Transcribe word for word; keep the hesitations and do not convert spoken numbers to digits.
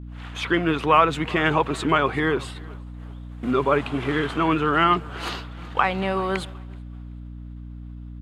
Screaming as loud as we can, hoping somebody will hear us. Nobody can hear us, no one's around. I knew it was